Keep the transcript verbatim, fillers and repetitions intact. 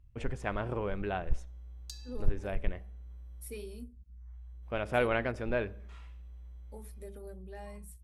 mucho que se llama Rubén Blades. No sé si sabes quién es. Sí. ¿Conoces alguna canción de él? Uf, de Rubén Blades.